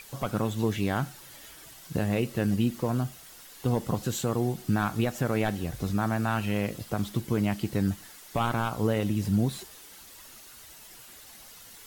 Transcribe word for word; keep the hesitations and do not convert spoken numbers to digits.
Opak rozložia hej, ten výkon toho procesoru na viacero jadier. To znamená, že tam vstupuje nejaký ten paralelizmus.